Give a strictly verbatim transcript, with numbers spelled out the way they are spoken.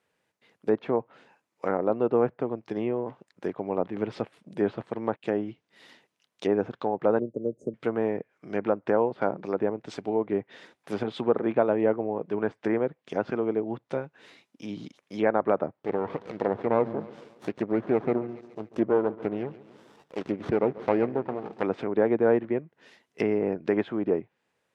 De hecho, bueno, hablando de todo esto contenido, de como las diversas, diversas formas que hay, que hay de hacer como plata en internet, siempre me, me he planteado, o sea, relativamente hace poco, que debe ser súper rica la vida como de un streamer que hace lo que le gusta y, y gana plata. Pero en relación a eso, si es que pudiste hacer un, un tipo de contenido el que quisierais, sabiendo como con la seguridad que te va a ir bien, eh, ¿de qué subiríais?